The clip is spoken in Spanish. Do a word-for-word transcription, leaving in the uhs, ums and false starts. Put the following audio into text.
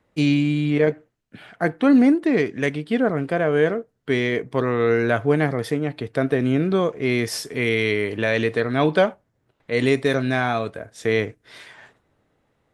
Y ac- actualmente la que quiero arrancar a ver, pe- por las buenas reseñas que están teniendo, es eh, la del Eternauta. El Eternauta, sí.